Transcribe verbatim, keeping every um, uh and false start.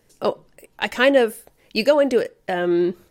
oh, I kind of, you go into it, um,